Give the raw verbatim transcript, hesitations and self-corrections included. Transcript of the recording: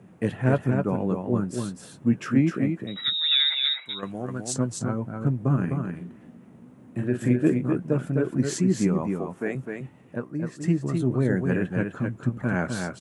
It happened, it happened all, all at once. once. Retreat, Retreat and for a moment somehow combined. combined. And if he did not definitely see the awful thing, at least he was aware that it had come to pass.